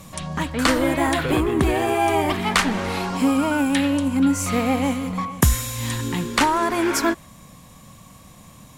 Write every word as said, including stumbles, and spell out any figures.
I could have been dead. Hey, and I said I got into